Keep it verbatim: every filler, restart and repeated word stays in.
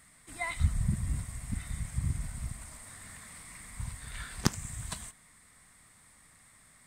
Gel.